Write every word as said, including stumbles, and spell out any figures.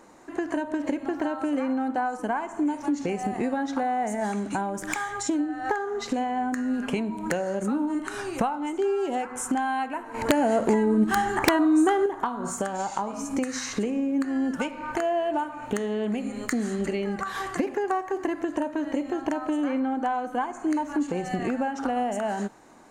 Trippel, trappel, trippel, trappel, in und aus, reißen auf den Spesen übern Schlern aus. Hinterm Schlern kommt der Mond, fangen die Hexner gleich da un, kämmen außer aus die Schlend, wickel, wackel, mitten Grind. Wickel, wackel, trippel, trappel, trippel, trappel, in und aus, reißen auf den Spesen übern Schlern.